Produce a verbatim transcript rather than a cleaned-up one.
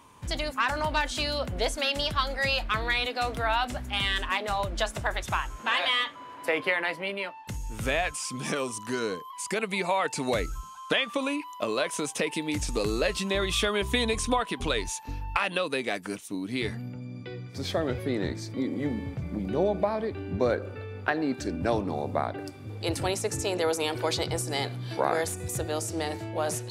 to do. I don't know about you, this made me hungry. I'm ready to go grub, and I know just the perfect spot. Bye, right. Matt. Take care, nice meeting you. That smells good. It's gonna be hard to wait. Thankfully, Alexa's taking me to the legendary Sherman Phoenix Marketplace. I know they got good food here. The Sherman Phoenix, you, you, we know about it, but I need to know know about it. In twenty sixteen, there was an unfortunate incident right. where Seville Smith was